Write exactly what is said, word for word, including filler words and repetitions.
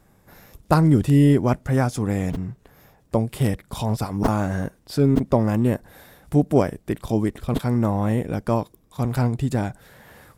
ตั้งอยู่ที่วัดพระยาสุเรนตรงเขตคลองสามวาซึ่งตรงนั้นเนี่ยผู้ป่วยติดโควิดค่อนข้างน้อยแล้วก็ค่อนข้างที่จะ